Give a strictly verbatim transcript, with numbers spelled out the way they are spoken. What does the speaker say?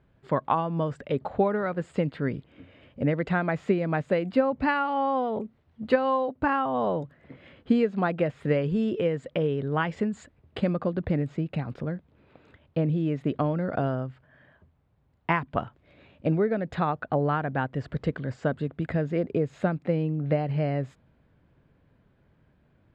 for almost a quarter of a century. And every time I see him, I say, Joe Powell, Joe Powell. He is my guest today. He is a licensed chemical dependency counselor, and he is the owner of A P A. And we're going to talk a lot about this particular subject because it is something that has